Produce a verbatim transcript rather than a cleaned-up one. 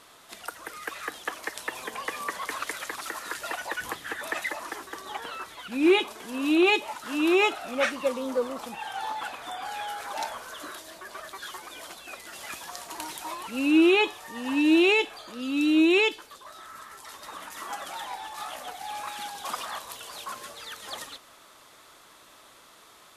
Eat, eat, eat. Mira aquí qué lindo luce. Eat, eat, eat.